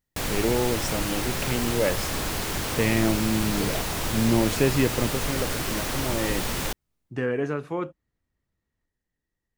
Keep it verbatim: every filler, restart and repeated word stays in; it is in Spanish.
pero también de Kanye West. Eh, um, no sé si de pronto has tenido la oportunidad como de, de ver esas fotos.